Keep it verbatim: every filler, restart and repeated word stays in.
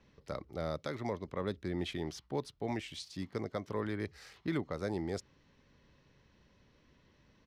Да. А также можно управлять перемещением спот с помощью стика на контроллере или указанием места